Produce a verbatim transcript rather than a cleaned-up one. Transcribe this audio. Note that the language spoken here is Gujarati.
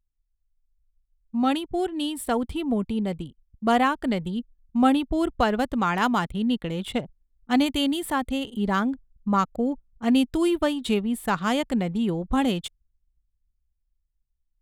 મણિપુરની સૌથી મોટી નદી, બરાક નદી, મણિપુર પર્વતમાળામાંથી નીકળે છે અને તેની સાથે ઈરાંગ, માકુ અને તુઈવઈ જેવી સહાયક નદીઓ ભળે છે.